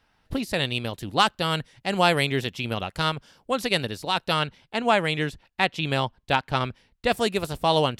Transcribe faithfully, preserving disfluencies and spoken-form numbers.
please send an email to lockedonnyrangers at gmail dot com. Once again, that is lockedonnyrangers at gmail dot com. Definitely give us a follow on